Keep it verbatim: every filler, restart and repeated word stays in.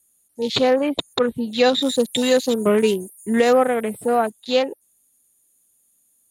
Michaelis prosiguió sus estudios en Berlín, luego regresó a Kiel.